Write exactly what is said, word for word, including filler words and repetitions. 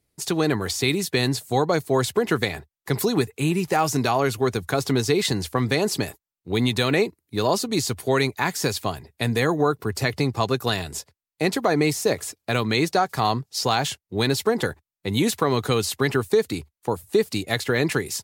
to win a Mercedes-Benz four by four Sprinter van, complete with eighty thousand dollars worth of customizations from VanSmith. When you donate, you'll also be supporting Access Fund and their work protecting public lands. Enter by May sixth at omaze.com slash win a Sprinter and use promo code Sprinter fifty for fifty extra entries.